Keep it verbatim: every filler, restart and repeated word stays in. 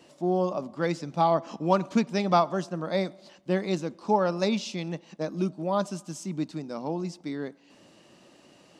full of grace and power. One quick thing about verse number eight, there is a correlation that Luke wants us to see between the Holy Spirit